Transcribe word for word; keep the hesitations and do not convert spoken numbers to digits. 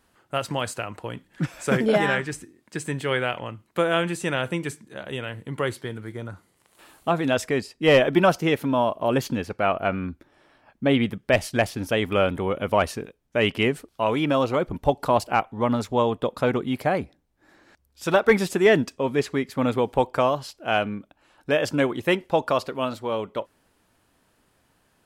That's my standpoint. So, yeah. you know, just just enjoy that one. But I'm um, just, you know, I think just, uh, you know, embrace being a beginner. I think that's good. Yeah, it'd be nice to hear from our, our listeners about um, maybe the best lessons they've learned or advice that they give. Our emails are open, podcast at runners world dot co dot uk. So that brings us to the end of this week's Runners World podcast. Um, let us know what you think, podcast at runners world dot co.